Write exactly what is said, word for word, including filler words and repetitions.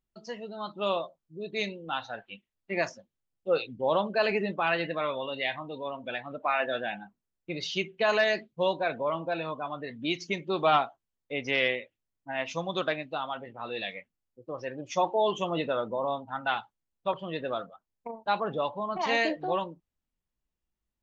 হচ্ছে শুধুমাত্র দুই তিন মাস আর কি। ঠিক আছে। তো গরমকালে কি তুমি পাহাড়ে যেতে পারবে বলো? যে এখন তো গরমকালে, এখন তো পাহাড়ে যাওয়া যায় না। কিন্তু শীতকালে হোক আর গরমকালে হোক, আমাদের বিচ কিন্তু বা এই যে মানে সমুদ্রটা কিন্তু আমার বেশ ভালোই লাগে। বুঝতে পারছো? এটা তুমি সকল সময় যেতে পারবে, গরম ঠান্ডা সব সময় যেতে পারবা। হ্যাঁ। তারপর যখন হচ্ছে হ্যাঁ, কিন্তু গরম।